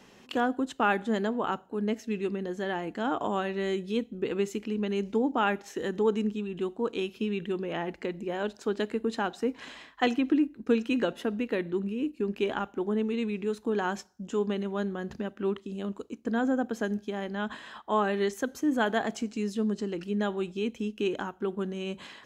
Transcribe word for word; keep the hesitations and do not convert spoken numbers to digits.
का कुछ पार्ट जो है ना वो आपको नेक्स्ट वीडियो में नज़र आएगा। और ये बेसिकली मैंने दो पार्ट्स दो दिन की वीडियो को एक ही वीडियो में ऐड कर दिया है और सोचा कि कुछ आपसे हल्की फुल्की गपशप भी कर दूंगी, क्योंकि आप लोगों ने मेरी वीडियोस को लास्ट जो मैंने वन मंथ में अपलोड की हैं उनको इतना ज़्यादा पसंद किया है ना। और सबसे ज़्यादा अच्छी चीज़ जो मुझे लगी ना वो ये थी कि आप लोगों ने